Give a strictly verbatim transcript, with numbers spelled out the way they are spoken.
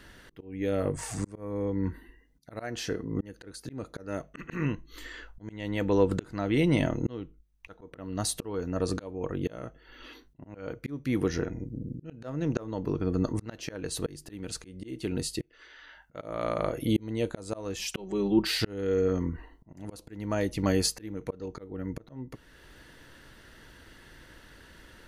Я в, раньше в некоторых стримах, когда у меня не было вдохновения, ну, такой прям настроя на разговор, я пил пиво же. Давным-давно было, когда в начале своей стримерской деятельности, и мне казалось, что вы лучше воспринимаете мои стримы под алкоголем. Потом